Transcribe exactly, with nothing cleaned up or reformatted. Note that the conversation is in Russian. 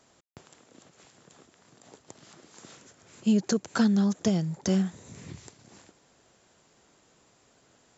ютуб канал тнт